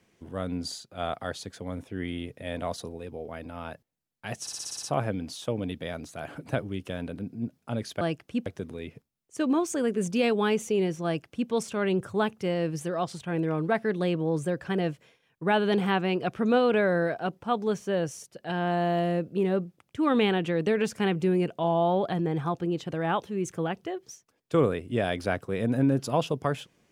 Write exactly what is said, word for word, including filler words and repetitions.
runs uh, R six oh one three and also the label Why Not. I saw him in so many bands that, that weekend and unexpectedly. Like so mostly like this D I Y scene is like people starting collectives. They're also starting their own record labels. They're kind of, rather than having a promoter, a publicist, uh, you know, tour manager, they're just kind of doing it all and then helping each other out through these collectives? Totally. Yeah, exactly. And and it's also partially